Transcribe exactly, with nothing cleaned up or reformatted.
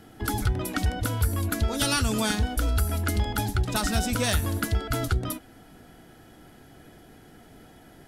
Onye la no nwe. Tasna sike.